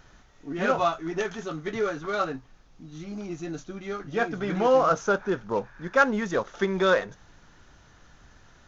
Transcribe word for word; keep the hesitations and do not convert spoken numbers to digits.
We you have uh, we have this on video as well, and Genie is in the studio. Genie you have to be more assertive, bro. You can't use your finger and